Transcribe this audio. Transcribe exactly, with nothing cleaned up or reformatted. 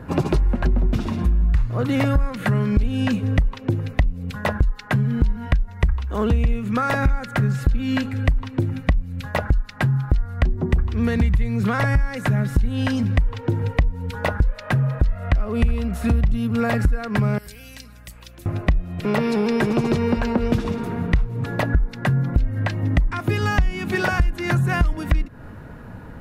What do you want from me? Mm. Only if my heart could speak. Many things my eyes have seen. Are we in too deep like submarine? Mm-hmm. I feel like, you feel like to yourself if you